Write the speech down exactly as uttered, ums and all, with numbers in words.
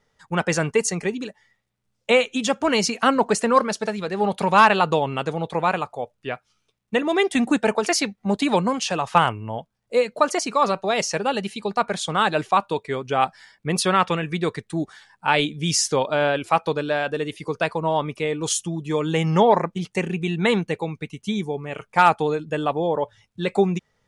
una pesantezza incredibile. E i giapponesi hanno questa enorme aspettativa, devono trovare la donna, devono trovare la coppia. Nel momento in cui per qualsiasi motivo non ce la fanno, e qualsiasi cosa può essere, dalle difficoltà personali al fatto che ho già menzionato nel video che tu hai visto, eh, il fatto del, delle difficoltà economiche, lo studio, l'enorme, il terribilmente competitivo mercato del, del lavoro, le condizioni